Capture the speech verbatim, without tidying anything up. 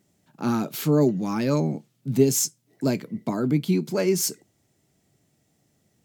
uh, for a while, this like barbecue place